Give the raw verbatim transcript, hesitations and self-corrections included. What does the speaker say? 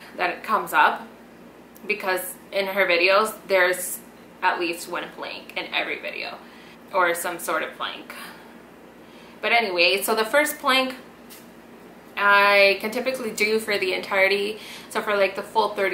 that it comes up, because in her videos there's at least one plank in every video, or some sort of plank. But anyway, so the first plank I can typically do for the entirety, so for like the full thirty